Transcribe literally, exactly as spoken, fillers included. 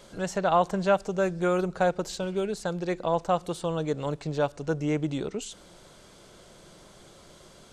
Mesela altıncı haftada gördüm kalp atışlarını gördüysem direkt altı hafta sonra gelin on ikinci haftada diyebiliyoruz.